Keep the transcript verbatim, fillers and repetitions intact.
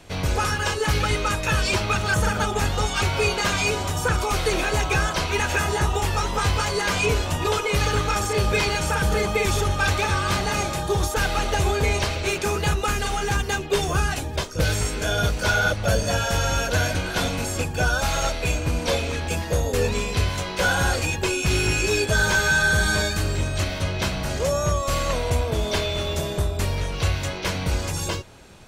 Para lang may makain, bakla sa tawag mo ang pinain. Sa konting halaga, inakala mo pagpapalain. Ngunit ano pang silbi ng sakripisyong pag-aalay? Kung sa bandang huli, ikaw naman na wala ng buhay. Bakas na kapalaran ang sikapin mong tipunin, kaibigan. Oh, oh, oh.